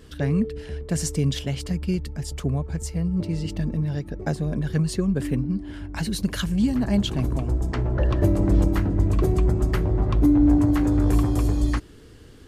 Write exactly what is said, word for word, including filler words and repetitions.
drängt, dass es denen schlechter geht als Tumorpatienten, die sich dann in der, Re- also in der Remission befinden. Also es ist eine gravierende Einschränkung.